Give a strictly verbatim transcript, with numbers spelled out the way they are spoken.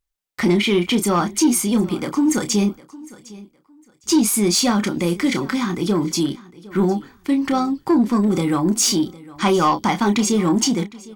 可能是制作祭祀用品的工作间。祭祀需要准备各种各样的用具，如分装供奉物的容器，还有摆放这些容器的